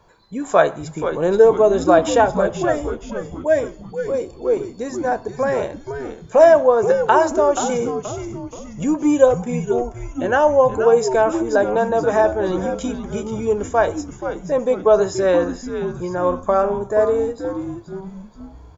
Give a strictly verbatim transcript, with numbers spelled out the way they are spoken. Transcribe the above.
You fight these people. And then little brother's like shocked, like, wait, wait, wait, wait, this is not the plan. Plan was that I start shit, you beat up people, and I walk away scot-free like nothing ever happened, and you keep getting you in the fights. Then big brother says, you know what the problem with that is?